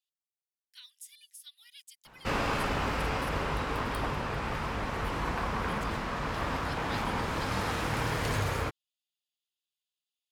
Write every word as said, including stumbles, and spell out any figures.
counselling ସମୟରେ ଯେତେବେଳେ